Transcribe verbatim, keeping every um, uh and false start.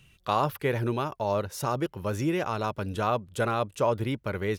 ق کے رہنما اور سابق وزیر اعلیٰ پنجاب جناب چودھری پرویز